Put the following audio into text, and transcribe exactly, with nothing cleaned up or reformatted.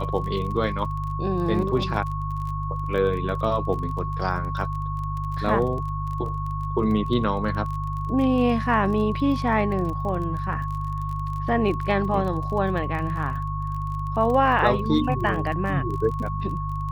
ผมเองด้วยเนาะ อืเป็นผู้ชายม หมดเลย แล้วก็ผมเป็นคนกลางครับ แลค้่วะ คุณ คุณมีพี่น้องไหมครับ? มีค่ะ มีพี่ชาย หนึ่ง คนค่ะ สนิทกันพออืม สมควรเหมือนกันค่ะ เพราะว่าแลอ้ายุพี่ ไม่ต่างกันมาก ที่อยู่ด้วยกัน